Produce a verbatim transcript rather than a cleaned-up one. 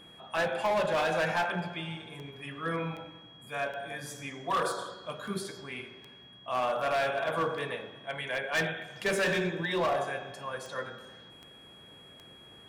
I apologize, I happen to be in the room that is the worst acoustically uh, that I've ever been in. I mean, I, I guess I didn't realize it until I started